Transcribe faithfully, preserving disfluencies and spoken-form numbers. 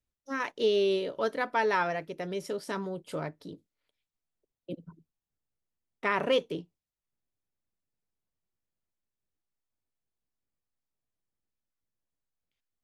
Ah, eh, otra palabra que también se usa mucho aquí. eh, Carrete.